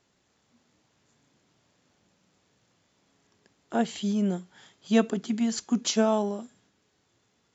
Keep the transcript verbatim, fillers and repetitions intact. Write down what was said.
афина я по тебе скучала